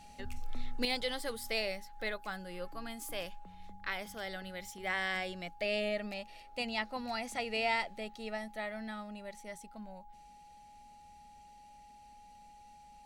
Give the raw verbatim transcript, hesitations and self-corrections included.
Miren, yo no sé ustedes, pero cuando yo comencé a eso de la universidad y meterme, tenía como esa idea de que iba a entrar a una universidad así como